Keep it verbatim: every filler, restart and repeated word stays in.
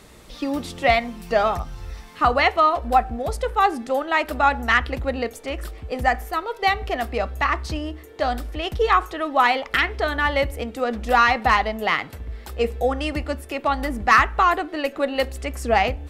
Huge trend, duh. However, what most of us don't like about matte liquid lipsticks is that some of them can appear patchy, turn flaky after a while and turn our lips into a dry, barren land. If only we could skip on this bad part of the liquid lipsticks, right?